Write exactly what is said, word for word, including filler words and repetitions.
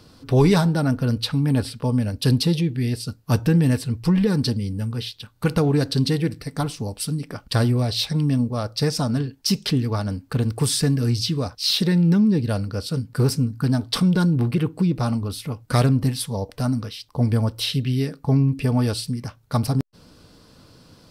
보유한다는 그런 측면에서 보면 전체주의에 비해서 어떤 면에서는 불리한 점이 있는 것이죠. 그렇다고 우리가 전체주의를 택할 수 없으니까 자유와 생명과 재산을 지키려고 하는 그런 굳센 의지와 실행 능력이라는 것은 그것은 그냥 첨단 무기를 구입하는 것으로 가름될 수가 없다는 것이 공병호 티비의 공병호였습니다. 감사합니다.